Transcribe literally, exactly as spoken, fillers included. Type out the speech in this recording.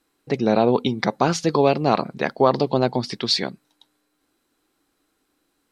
declarado incapaz de gobernar de acuerdo con la Constitución.